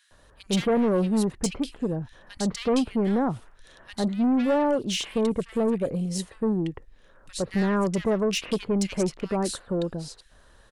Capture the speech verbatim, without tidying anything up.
In general, he was particular and dainty enough, and knew well each shade of flavour in his food. But now the devil's chicken tasted like sawdust.